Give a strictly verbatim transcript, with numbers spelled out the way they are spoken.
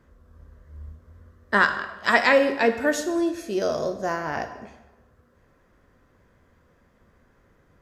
Uh, I, I, I personally feel that